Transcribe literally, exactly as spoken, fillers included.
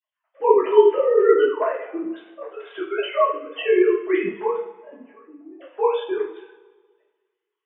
Orbitals are the quiet hoops of the superstrong material reinforced and joined with force fields.